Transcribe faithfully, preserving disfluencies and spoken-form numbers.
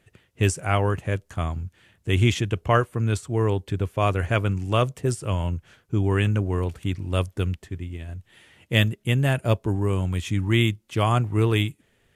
his hour had come, that he should depart from this world to the Father, having loved his own who were in the world, he loved them to the end. And in that upper room, as you read, John really